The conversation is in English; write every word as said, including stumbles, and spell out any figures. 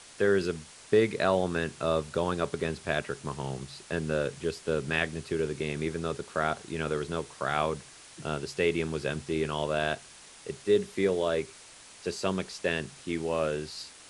there is a big element of going up against Patrick Mahomes and the just the magnitude of the game. Even though the crowd, you know, there was no crowd, uh, the stadium was empty and all that. It did feel like, to some extent, he was